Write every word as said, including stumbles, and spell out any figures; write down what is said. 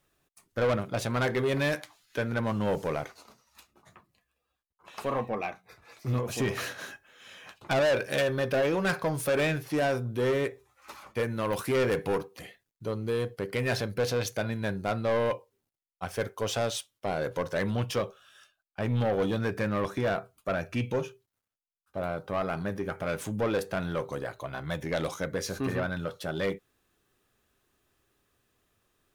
Pero bueno, la semana que viene tendremos nuevo polar. Forro polar. No, sí. A ver, eh, me traí unas conferencias de tecnología y deporte, donde pequeñas empresas están intentando hacer cosas para deporte. Hay mucho, hay mogollón de tecnología para equipos, para todas las métricas. Para el fútbol están locos ya, con las métricas, los G P S que uh-huh. llevan en los chalecos.